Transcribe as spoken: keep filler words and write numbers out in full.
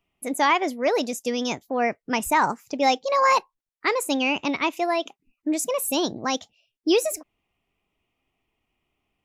And so I was really just doing it for myself to be like, you know what? I'm a singer and I feel like I'm just going to sing. Like, use this